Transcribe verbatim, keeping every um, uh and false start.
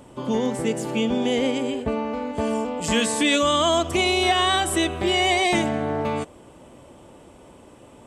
pour s'exprimer. Je suis rentré à ses pieds.